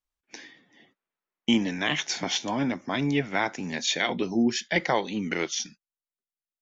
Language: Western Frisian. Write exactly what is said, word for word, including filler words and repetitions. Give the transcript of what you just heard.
Yn 'e nacht fan snein op moandei waard yn itselde hûs ek al ynbrutsen.